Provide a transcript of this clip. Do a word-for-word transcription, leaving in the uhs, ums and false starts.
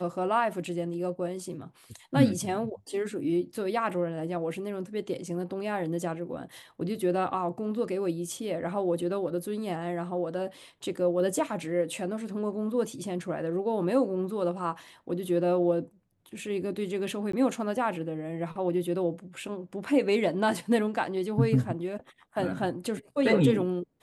和 life 之间的一个关系嘛。那以前我其实属于作为亚洲人来讲，我是那种特别典型的东亚人的价值观，我就觉得啊，工作给我一切，然后我觉得我的尊严，然后我的这个我的价值全都是通过工作体现出来的。如果我没有工作的话，我就觉得我就是一个对这个社会没有创造价值的人，然后我就觉得我不生不配为人呐，就那种感觉就会感觉很很就是会有这种